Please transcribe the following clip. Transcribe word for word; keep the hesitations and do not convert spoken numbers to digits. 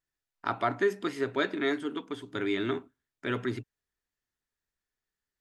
Aparte, pues si se puede tener el sueldo, pues súper bien, ¿no? Pero princip-